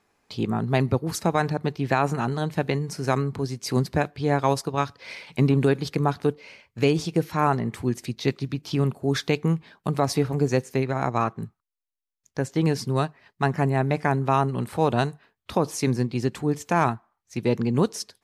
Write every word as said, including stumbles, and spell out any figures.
Thema. Und mein Berufsverband hat mit diversen anderen Verbänden zusammen ein Positionspapier herausgebracht, in dem deutlich gemacht wird, welche Gefahren in Tools wie ChatGPT und Co. stecken und was wir vom Gesetzgeber erwarten. Das Ding ist nur, man kann ja meckern, warnen und fordern, trotzdem sind diese Tools da. Sie werden genutzt